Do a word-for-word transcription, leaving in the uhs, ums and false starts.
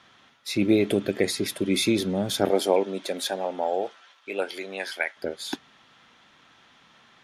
Si bé tot aquest historicisme s'ha resolt mitjançant el maó i les línies rectes.